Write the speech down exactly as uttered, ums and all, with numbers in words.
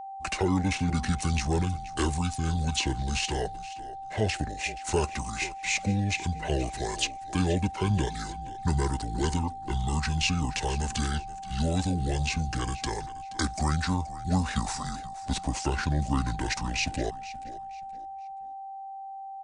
tirelessly to keep things running, everything would suddenly stop. Hospitals, factories, schools, and power plants, they all depend on you. No matter the weather, emergency, or time of day, you're the ones who get it done. At Grainger, we're here for you with professional-grade industrial supply.